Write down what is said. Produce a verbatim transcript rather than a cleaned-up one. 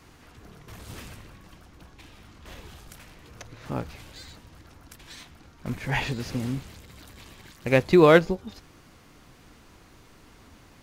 Fuck. I'm trash at this game. I got two hearts left.